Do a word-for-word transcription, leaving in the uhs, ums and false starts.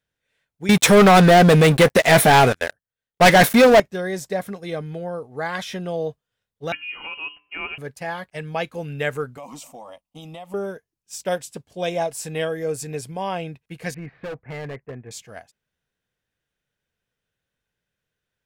we turn on them and then get the F out of there. Like, I feel like there is definitely a more rational level of attack, and Michael never goes for it. He never starts to play out scenarios in his mind because he's so panicked and distressed.